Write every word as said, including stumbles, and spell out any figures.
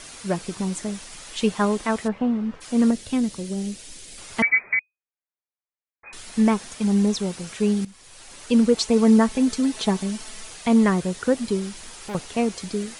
recognize her. She held out her hand in a mechanical way. And met in a miserable dream, in which they were nothing to each other, and neither could do or cared to do